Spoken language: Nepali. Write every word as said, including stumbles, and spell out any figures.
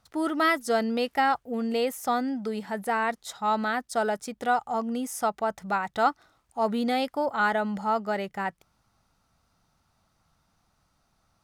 जोधपुरमा जन्मेका उनले सन् दुई हजार छमा चलचित्र अग्निसपथबाट अभिनयको आरम्भ गरेका थिए।